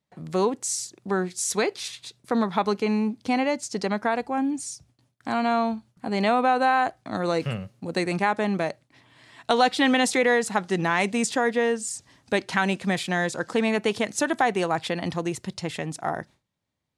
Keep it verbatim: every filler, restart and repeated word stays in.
votes were switched from Republican candidates to Democratic ones. I don't know how they know about that or like hmm. what they think happened, but election administrators have denied these charges, but county commissioners are claiming that they can't certify the election until these petitions are